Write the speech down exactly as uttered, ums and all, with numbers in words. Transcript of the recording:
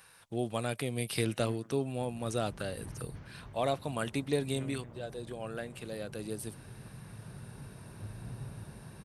वो बना के मैं खेलता हूँ तो म- मज़ा आता है तो। और आपका मल्टीप्लेयर गेम भी हो हम्म। जाता है जो ऑनलाइन खेला जाता है, जैसे